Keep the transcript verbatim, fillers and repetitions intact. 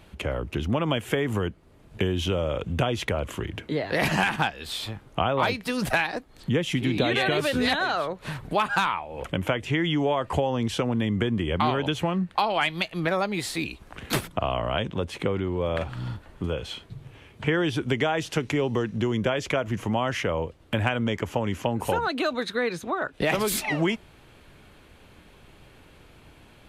characters. One of my favorite is uh, Dice Gottfried. Yeah. Yes. I like. I do that. Yes, you do you Dice Gottfried. You don't even know. Wow. In fact, here you are calling someone named Bindi. Have you oh. heard this one? Oh, I let me see. All right, let's go to uh, this. Here is the guys took Gilbert doing Dice Gottfried from our show and had him make a phony phone call. Some of Gilbert's greatest work. Yes. Some of, we.